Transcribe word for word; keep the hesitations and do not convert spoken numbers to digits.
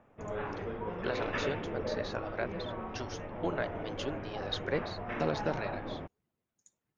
Les eleccions van ser celebrades just un any menys un dia després de les darreres.